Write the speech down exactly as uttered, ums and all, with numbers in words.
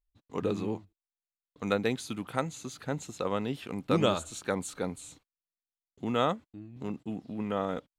oder so. Mhm. Und dann denkst du, du kannst es, kannst es aber nicht. Und dann Una. ist es ganz, ganz... Una? Mhm. Un, U, Una,